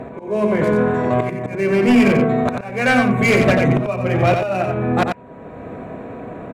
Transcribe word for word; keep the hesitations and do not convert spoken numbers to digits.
Gómez, de venir a la gran fiesta que estaba preparada